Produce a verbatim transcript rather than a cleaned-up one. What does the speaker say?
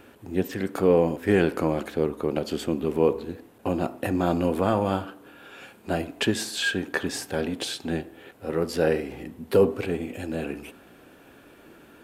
nie tylko wielką aktorką, na co są dowody. Ona emanowała najczystszy, krystaliczny rodzaj dobrej energii.